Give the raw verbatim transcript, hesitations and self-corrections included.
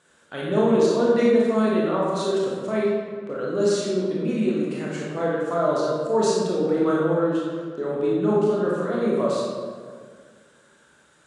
I know it is undignified in officers to fight, but unless you immediately capture private files and force him to obey my orders, there will be no plunder for any of us.